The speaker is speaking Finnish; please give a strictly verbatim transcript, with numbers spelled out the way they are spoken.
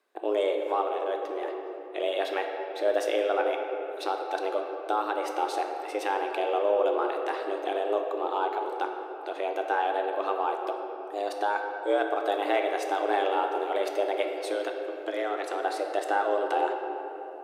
univalmenrytmiä. Eli jos me syötäisiin illalla, niin saatettaisiin niinku tahdistaa se sisäinen kello luulemaan, että nyt ei ole nukkumaan aika, mutta tosiaan tätä ei ole niinku havaittu. Ja jos tämä yöproteiini heikentäisi sitä unenlaatua, niin olisi tietenkin syytä priorisoida sitten sitä unta. Ja